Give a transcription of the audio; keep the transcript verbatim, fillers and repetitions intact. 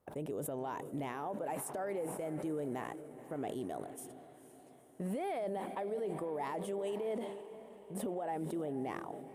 I think it was a lot now, but I started then doing that from my email list. Then I really graduated to what I'm doing now.